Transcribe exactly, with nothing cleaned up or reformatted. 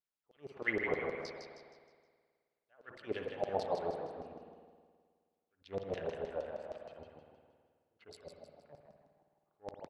twenty-three words, not repeated almost always. Virginia, interesting. Cool.